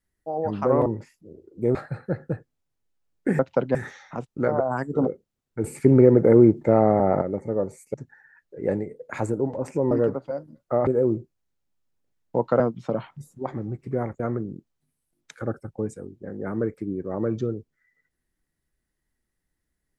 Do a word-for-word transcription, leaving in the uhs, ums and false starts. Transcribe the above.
هو حرام جامد جامد. اكتر جامد. لا حاسسها حاجه بس تبقى بس فيلم جامد قوي بتاع لا تراجع ولا استسلام. يعني حزلقوم اصلا كده رجب. فاهم. اه جامد قوي. هو كرامة بصراحه. بس هو احمد مكي بيعرف يعمل كاركتر كويس قوي، يعني عمل الكبير وعمل جوني.